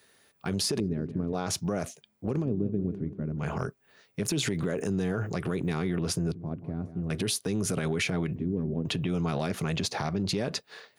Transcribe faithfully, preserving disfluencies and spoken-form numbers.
I'm sitting there to my last breath. What am I living with regret in my heart? If there's regret in there, like right now, you're listening to this podcast and you're like, there's things that I wish I would do or want to do in my life and I just haven't yet.